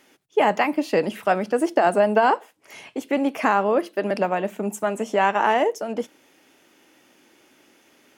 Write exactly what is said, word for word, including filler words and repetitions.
Ja, danke schön. Ich freue mich, dass ich da sein darf. Ich bin die Caro, ich bin mittlerweile fünfundzwanzig Jahre alt und ich